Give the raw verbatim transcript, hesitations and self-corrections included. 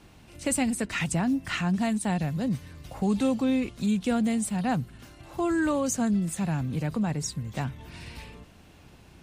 세상에서 가장 강한 사람은 고독을 이겨낸 사람, 홀로 선 사람이라고 말했습니다.